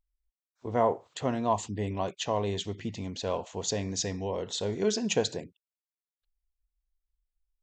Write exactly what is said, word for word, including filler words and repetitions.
without turning off and being like Charlie is repeating himself or saying the same words. So it was interesting.